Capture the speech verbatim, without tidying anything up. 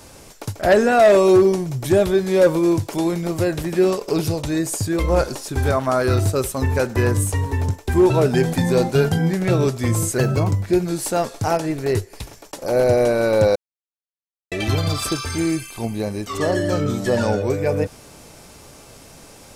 Hello, bienvenue à vous pour une nouvelle vidéo aujourd'hui sur Super Mario soixante-quatre D S pour l'épisode numéro dix. Donc nous sommes arrivés, euh, je ne sais plus combien d'étoiles, nous allons regarder.